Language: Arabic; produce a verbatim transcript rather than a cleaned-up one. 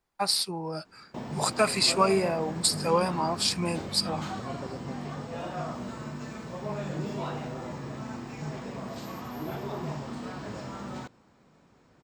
حاسه مختفي شوية ومستواه معرفش ماله بصراحة. النهارده جاب هاتريك اهو.